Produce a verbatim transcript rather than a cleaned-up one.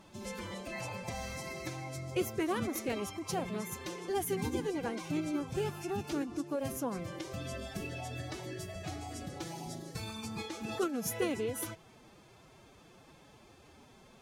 Esperamos que al escucharnos, la semilla del Evangelio dé fruto en tu corazón. Con ustedes,